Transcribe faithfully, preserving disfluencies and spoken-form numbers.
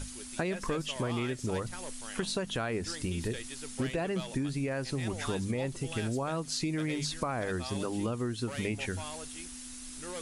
I approached my native north, for such I esteemed it, with that enthusiasm which romantic and wild scenery inspires in the lovers of nature.